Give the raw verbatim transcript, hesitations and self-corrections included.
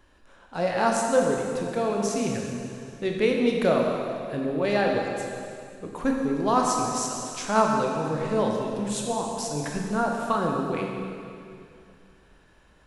I asked Liberty to go and see him. They bade me go, and away I went, but quickly lost myself, traveling over hills and through swamps, and could not find the way.